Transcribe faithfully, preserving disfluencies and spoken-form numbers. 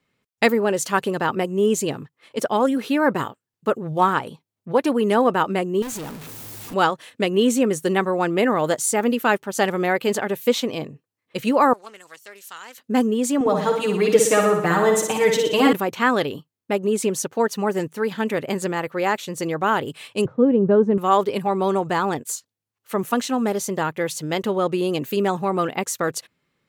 Everyone is talking about magnesium. It's all you hear about. But why? What do we know about magnesium? Well, magnesium is the number one mineral that seventy-five percent of Americans are deficient in. If you are a woman over thirty-five, magnesium will help you rediscover balance, energy, and vitality. Magnesium supports more than three hundred enzymatic reactions in your body, including those involved in hormonal balance. From functional medicine doctors to mental well-being and female hormone experts,